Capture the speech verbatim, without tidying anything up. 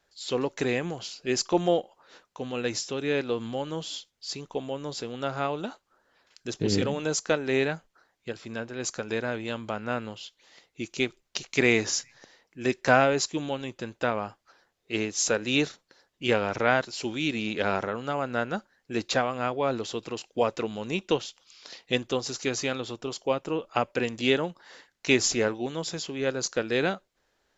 Solo creemos. Es como, como la historia de los monos, cinco monos en una jaula. Les pusieron Sí. una escalera y al final de la escalera habían bananos. ¿Y qué, qué crees? Le- cada vez que un mono intentaba eh, salir y agarrar, subir y agarrar una banana, le echaban agua a los otros cuatro monitos. Entonces, ¿qué hacían los otros cuatro? Aprendieron que si alguno se subía a la escalera,